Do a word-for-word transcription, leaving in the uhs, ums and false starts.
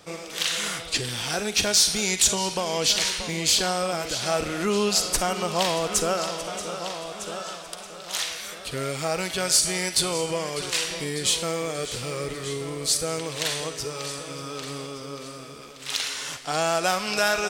که هر کس بی تو باش می شود هر روز تنها تر، که هر کس بی تو باش می شود هر روز تنها تر. علم در